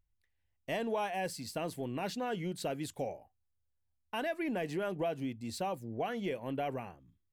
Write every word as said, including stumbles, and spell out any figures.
N Y S C stands for National Youth Service Corps, and every Nigerian graduate deserves one year under R A M.